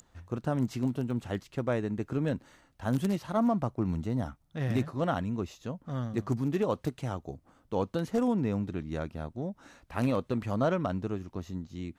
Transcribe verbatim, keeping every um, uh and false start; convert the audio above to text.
그렇다면 지금부터는 좀 잘 지켜봐야 되는데 그러면 단순히 사람만 바꿀 문제냐? 네. 근데 그건 아닌 것이죠. 어. 근데 그분들이 어떻게 하고 또 어떤 새로운 내용들을 이야기하고 당에 어떤 변화를 만들어줄 것인지